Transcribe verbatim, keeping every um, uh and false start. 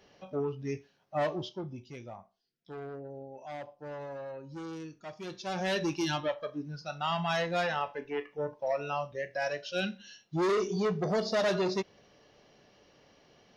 Post दे आ, उसको दिखेगा। तो आप आ, ये काफी अच्छा है। देखिए यहाँ पे आपका बिजनेस का नाम आएगा, यहाँ पे gate code, call now, gate direction, ये ये बहुत सारा जैसे